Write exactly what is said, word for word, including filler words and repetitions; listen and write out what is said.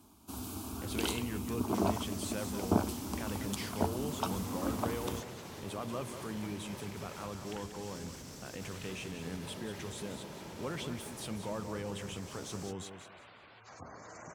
And so in your book, you mentioned several kind of controls or guardrails. And so I'd love for you, as you think about allegorical and uh, interpretation and in the spiritual sense, what are some some guardrails or some principles